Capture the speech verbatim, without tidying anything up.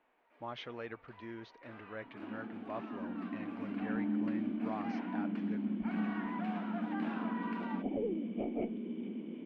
Mosher later produced and directed American Buffalo and Glengarry Glen Ross at the Goodman.